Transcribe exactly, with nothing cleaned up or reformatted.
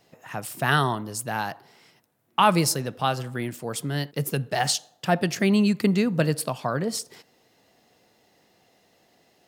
have found is that obviously the positive reinforcement, it's the best type of training you can do, but it's the hardest.